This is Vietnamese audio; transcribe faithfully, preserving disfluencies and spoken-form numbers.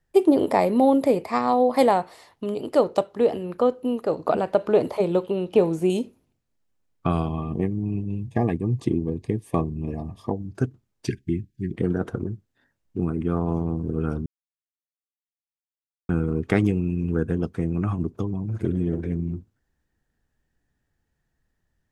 Thích những cái môn thể thao hay là những kiểu tập luyện cơ, kiểu gọi là tập luyện thể lực kiểu gì? Ờ, em khá là giống chị về cái phần là không thích chạy, nhưng em đã thử, nhưng mà do gọi là ờ, cá nhân về thể lực em nó không được tốt lắm, kiểu như em